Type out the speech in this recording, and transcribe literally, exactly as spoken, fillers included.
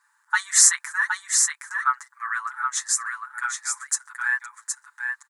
Are you sick then? Are you sick then? demanded Marilla anxiously, going over to the bed. Over to the bed.